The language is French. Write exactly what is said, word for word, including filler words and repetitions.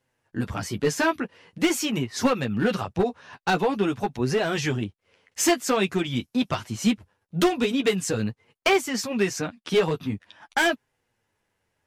Le principe est simple, dessiner soi-même le drapeau avant de le proposer à un jury. sept cents écoliers y participent, dont Benny Benson, et c'est son dessin qui est retenu. Un